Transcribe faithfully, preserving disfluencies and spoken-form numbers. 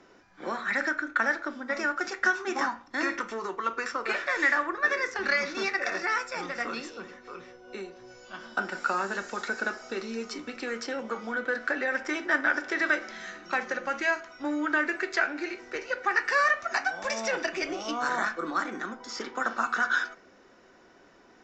ஓ அழகுக்கு கலருக்கு முன்னாடி அவ கொஞ்சம் கம்மி தான். கேட்டு போகுது அப்படிலாம் பேசாத. என்னடா உண்மைதானே சொல்றேன். நீ எனக்கு ராஜா இல்லடா நீ. அந்த காதல போட்டிருக்கிற பெரிய ஜிபிக்கு வச்சு உங்க மூணு பேர் கல்யாணத்தையும் நான் நடத்திடுவேன். கழுத்துல பாத்தியா மூணு அடுக்கு சங்கிலி பெரிய பணக்கார பொண்ணாதான் பிடிச்சிட்டு வந்திருக்கேன். நீ ஒரு மாதிரி நமக்கு சிரிப்போட பாக்குறான்.